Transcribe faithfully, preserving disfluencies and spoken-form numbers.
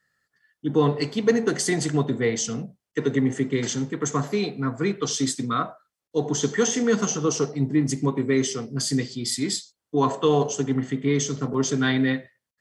Λοιπόν, εκεί μπαίνει το extrinsic motivation και το gamification και προσπαθεί να βρει το σύστημα όπου σε ποιο σημείο θα σου δώσω intrinsic motivation να συνεχίσεις, που αυτό στο gamification θα μπορούσε να είναι